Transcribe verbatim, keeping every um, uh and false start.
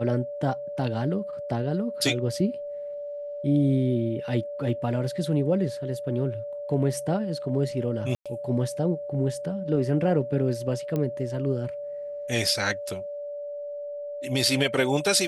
hablan ta- Tagalog, Tagalog, Sí, algo así. Y hay, hay palabras que son iguales al español. ¿Cómo está? Es como decir hola. mm, O ¿cómo está? ¿Cómo está? Lo dicen raro, pero es básicamente saludar. exacto. Y me- si me preguntas si